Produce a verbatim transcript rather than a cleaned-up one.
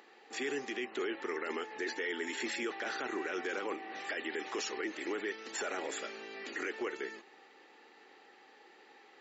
Cierre en directo el programa desde el edificio Caja Rural de Aragón, calle del Coso veintinueve, Zaragoza. Recuerde,